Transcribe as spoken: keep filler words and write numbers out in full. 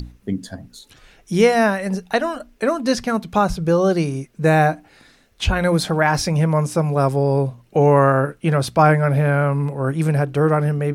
think tanks. Yeah, and I don't I don't discount the possibility that China was harassing him on some level, or, you know, spying on him, or even had dirt on him maybe